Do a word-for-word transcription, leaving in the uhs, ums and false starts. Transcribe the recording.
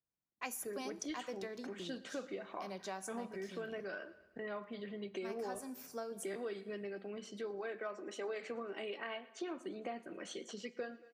I squint at the dirty beach and adjust my bikini. 然后比如说那个 N L P 就是你给我你给我一个那个东西，就我也不知道怎么写，我也是问 A I 这样子应该怎么写，其实跟